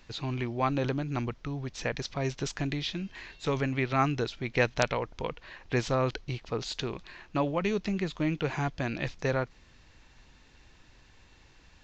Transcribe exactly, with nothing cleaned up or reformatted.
there's only one element, number two, which satisfies this condition. So when we run this, we get that output, result equals two. Now what do you think is going to happen if there are